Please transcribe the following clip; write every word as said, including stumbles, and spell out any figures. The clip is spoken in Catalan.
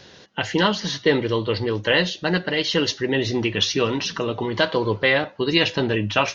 A finals de setembre del dos mil tres van aparèixer les primeres indicacions que la Comunitat Europea podria estandarditzar els